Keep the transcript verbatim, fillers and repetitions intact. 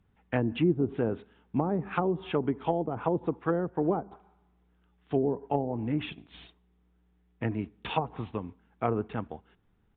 And Jesus says, my house shall be called a house of prayer for what? For all nations. And he tosses them out of the temple.